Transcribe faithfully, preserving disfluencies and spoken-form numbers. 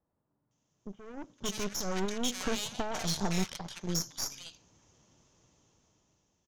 James Puthucheary, Chris Ho and Thomas Oxley